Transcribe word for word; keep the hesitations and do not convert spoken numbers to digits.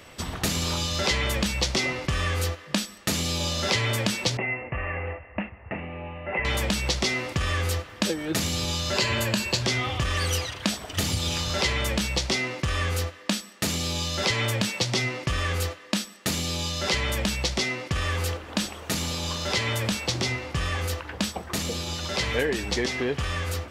Evet. There he is, good fish.